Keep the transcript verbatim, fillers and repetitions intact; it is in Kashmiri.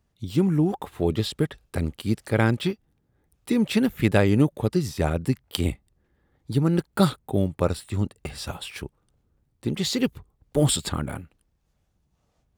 یم لوٗکھ فوجس پیٹھ تنقید کران چھ تم چھنہٕ فدایینو کھوتہٕ زیادٕ کینٛہہ یمن نہٕ کانٛہہ قوم پرستی ہنٛد احساس چھ۔ تم چھ صرف پونسہٕ ژھانڈان۔